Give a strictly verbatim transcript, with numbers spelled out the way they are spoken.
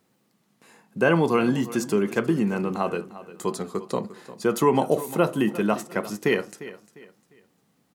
Däremot har den lite större kabin än den hade tjugo sjutton. Så jag tror de har offrat lite lastkapacitet.